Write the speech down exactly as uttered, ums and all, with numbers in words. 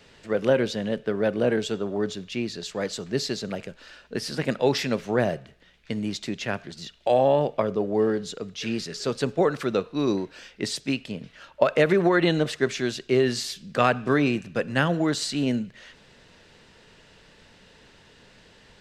red letters in it. The red letters are the words of Jesus, right? So this isn't like a, this is like an ocean of red in these two chapters. These all are the words of Jesus. So it's important for the who is speaking. Every word in the scriptures is God-breathed, but now we're seeing